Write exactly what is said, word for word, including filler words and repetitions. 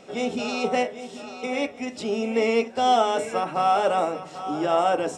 यही है एक जीने का सहारा या